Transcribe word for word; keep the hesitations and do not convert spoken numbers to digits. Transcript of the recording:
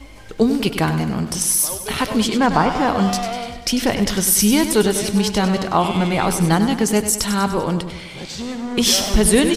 umgegangen und das hat mich immer weiter und tiefer interessiert, sodass ich mich damit auch immer mehr auseinandergesetzt habe und ich persönlich